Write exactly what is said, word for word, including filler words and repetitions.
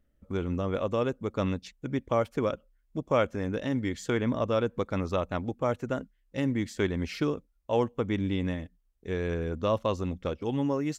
ve Adalet Bakanı'nın çıktığı bir parti var. Bu partinin de en büyük söylemi, Adalet Bakanı zaten bu partiden, en büyük söylemi şu: Avrupa Birliği'ne e, daha fazla muhtaç olmamalıyız.